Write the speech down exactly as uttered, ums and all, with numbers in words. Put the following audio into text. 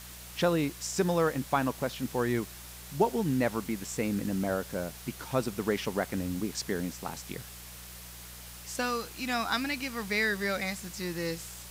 Shelley, similar and final question for you. What will never be the same in America because of the racial reckoning we experienced last year? So, you know, I'm going to give a very real answer to this.